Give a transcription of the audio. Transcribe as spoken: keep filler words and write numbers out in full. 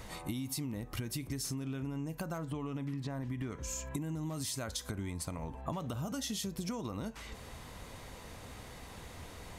Eğitimle, pratikle sınırlarının ne kadar zorlanabileceğini biliyoruz. İnanılmaz işler çıkarıyor insanoğlu. Ama daha da şaşırtıcı olanı